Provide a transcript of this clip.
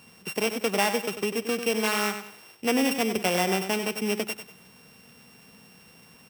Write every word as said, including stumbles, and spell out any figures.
Επιστρέφει το βράδυ στο σπίτι του και να, να μην αισθάνεται καλά, να αισθάνεται έτσι μια